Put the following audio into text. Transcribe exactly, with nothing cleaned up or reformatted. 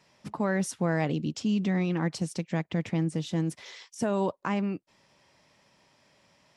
of course, were at A B T during artistic director transitions. So I'm